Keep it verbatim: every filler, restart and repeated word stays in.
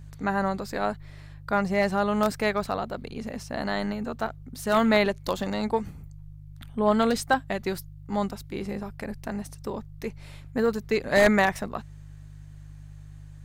Mähän on tosiaan kans jeesaillut noissa Kekosalata-biiseissä ja näin, niin tota, se on meille tosi niinku luonnollista, että just montas biisiä Sakke nyt tänne se tuotti. Me tuotettiin, emme jaksa